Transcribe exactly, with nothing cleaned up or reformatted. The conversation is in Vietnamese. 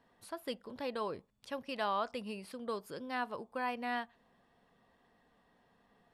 soát dịch cũng thay đổi. Trong khi đó, tình hình xung đột giữa Nga và Ukraine